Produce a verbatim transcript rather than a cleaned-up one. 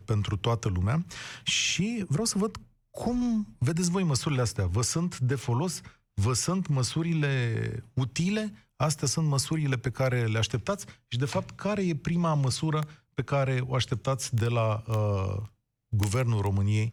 pentru toată lumea și vreau să văd cum vedeți voi măsurile astea. Vă sunt de folos? Vă sunt măsurile utile? Astea sunt măsurile pe care le așteptați? Și, de fapt, care e prima măsură pe care o așteptați de la uh, Guvernul României